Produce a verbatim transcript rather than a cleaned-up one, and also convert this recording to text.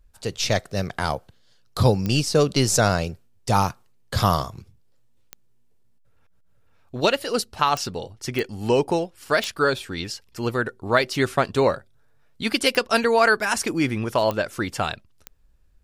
to check them out. comiso design dot com. What if it was possible to get local, fresh groceries delivered right to your front door? You could take up underwater basket weaving with all of that free time.